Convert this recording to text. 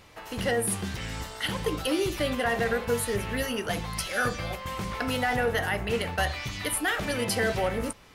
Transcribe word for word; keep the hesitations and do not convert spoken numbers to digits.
because I don't think anything that I've ever posted is really like terrible. I mean, I know that I made it, but it's not really terrible.